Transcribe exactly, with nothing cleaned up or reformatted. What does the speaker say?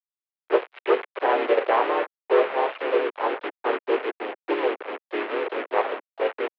Stuck kam der damals vorherrschenden antifranzösischen Stimmung entgegen und war entsprechend